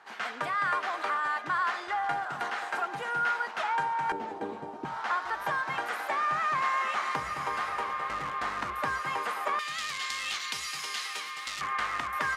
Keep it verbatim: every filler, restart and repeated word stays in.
And I won't hide my love from you again. I've got something to say, something to say, something to say.